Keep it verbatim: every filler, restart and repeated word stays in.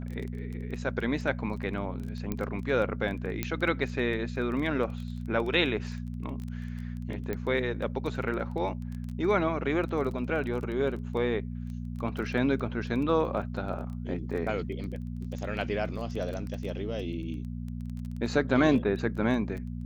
eh, esa premisa como que no se interrumpió de repente. Y yo creo que se, se durmió en los laureles, ¿no? Este, fue, de a poco se relajó. Y bueno, River todo lo contrario. River fue construyendo y construyendo hasta... Este... Claro, empezaron a tirar, ¿no? Hacia adelante, hacia arriba y... Exactamente, exactamente.